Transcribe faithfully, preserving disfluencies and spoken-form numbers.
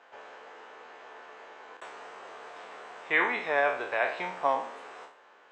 Here we have the vacuum pump